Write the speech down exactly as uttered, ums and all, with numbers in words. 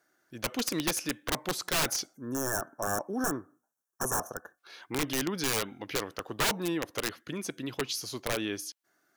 И, допустим, если пропускать не а, ужин, а завтрак. Многие люди, во-первых, так удобнее, во-вторых, в принципе, не хочется с утра есть.